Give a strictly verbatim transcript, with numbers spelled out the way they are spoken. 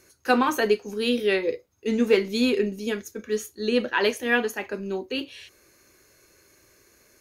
commence à découvrir euh, une nouvelle vie, une vie un petit peu plus libre à l'extérieur de sa communauté.